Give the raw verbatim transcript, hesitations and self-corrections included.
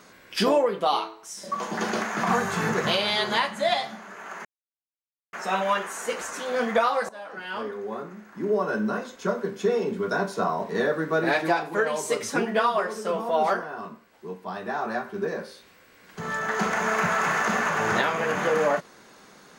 jewelry box. And that's it. So I won sixteen hundred dollars that round. One. You won a nice chunk of change with that, Sal. Everybody's I've got thirty-six hundred dollars so far. Round. We'll find out after this. Now I'm going to go to our